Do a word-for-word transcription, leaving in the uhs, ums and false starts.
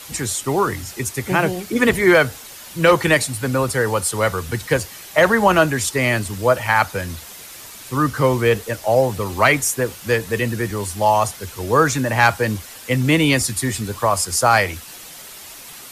interest stories. It's to kind mm-hmm. of, even if you have no connection to the military whatsoever, because everyone understands what happened through COVID and all of the rights that, that, that individuals lost, the coercion that happened in many institutions across society.